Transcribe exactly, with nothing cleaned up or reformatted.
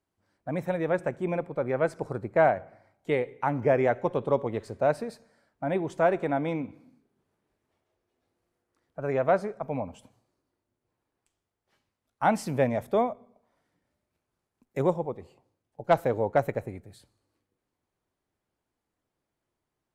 Να μην θέλει να διαβάζει τα κείμενα που τα διαβάζει υποχρεωτικά και αγκαριακό το τρόπο για εξετάσεις, να μην γουστάρει και να μην. να τα διαβάζει από μόνος του. Αν συμβαίνει αυτό, εγώ έχω αποτύχει. Ο κάθε εγώ, ο κάθε καθηγητής.